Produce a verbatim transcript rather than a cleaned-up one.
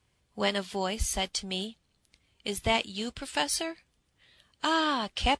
when a voice said to me, "Is that you, Professor?" "Ah, Captain!"